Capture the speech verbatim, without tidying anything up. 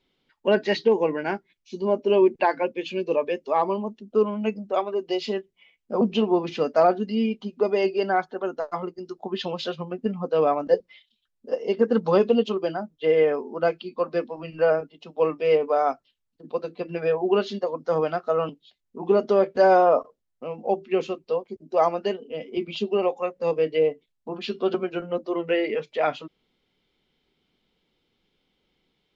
ওরা চেষ্টাও করবে না, শুধুমাত্র ওই টাকার পেছনে দৌড়াবে। তো আমার মতে তরুণরা কিন্তু আমাদের দেশের উজ্জ্বল ভবিষ্যৎ। তারা যদি ঠিকভাবে এগিয়ে না আসতে পারে তাহলে কিন্তু খুবই সমস্যার সম্মুখীন হতে হবে আমাদের। এক্ষেত্রে ভয় পেলে চলবে না যে ওরা কি করবে, প্রবীণরা কিছু বলবে বা পদক্ষেপ নেবে, ওগুলো চিন্তা করতে হবে না, কারণ ওগুলো তো একটা উম, অপ্রিয় সত্য। কিন্তু আমাদের এ- এই বিষয়গুলো লক্ষ্য রাখতে হবে যে ভবিষ্যৎ প্রজন্মের জন্য তরুণরাই হচ্ছে আসল